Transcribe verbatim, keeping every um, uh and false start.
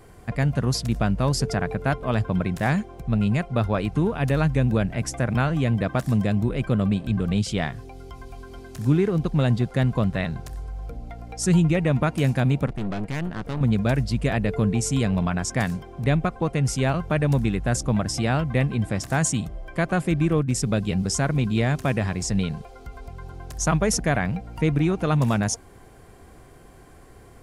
akan terus dipantau secara ketat oleh pemerintah, mengingat bahwa itu adalah gangguan eksternal yang dapat mengganggu ekonomi Indonesia. Gulir untuk melanjutkan konten. Sehingga dampak yang kami pertimbangkan atau menyebar jika ada kondisi yang memanaskan, dampak potensial pada mobilitas komersial dan investasi, kata Febrio di sebagian besar media pada hari Senin. Sampai sekarang, Febrio telah memanaskan